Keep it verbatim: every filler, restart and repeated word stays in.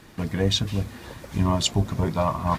aggressively. You know, I spoke about that